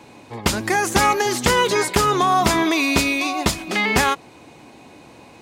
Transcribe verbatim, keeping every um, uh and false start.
Cause I'm strangers come over me.